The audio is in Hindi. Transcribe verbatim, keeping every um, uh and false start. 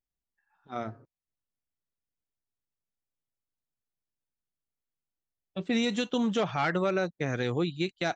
हाँ। तो फिर ये जो तुम जो हार्ड वाला कह रहे हो, ये क्या